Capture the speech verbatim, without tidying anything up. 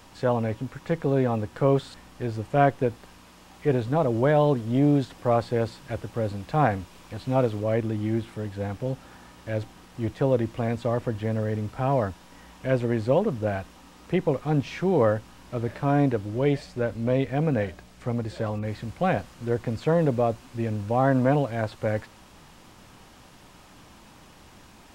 salination, particularly on the coast, is the fact that it is not a well-used process at the present time. It's not as widely used, for example, as utility plants are for generating power. As a result of that, people are unsure of the kind of waste that may emanate from a desalination plant. They're concerned about the environmental aspects